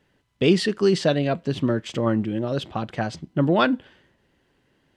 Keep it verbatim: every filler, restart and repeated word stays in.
basically setting up this merch store and doing all this podcast. Number one,